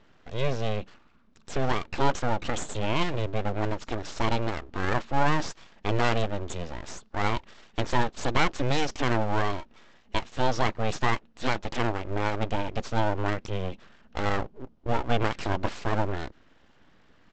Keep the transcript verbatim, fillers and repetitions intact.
music to that cultural Christianity be the one that's going to setting that bar for us, and not even Jesus, right? And so, so that to me is kind of what it feels like we start to have to kind of like navigate. It's a little murky, uh, what we might call befuddlement.